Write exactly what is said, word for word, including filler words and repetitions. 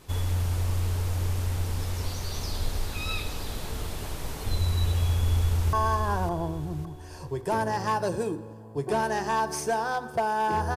We're gonna have a hoot, we're gonna have some fun.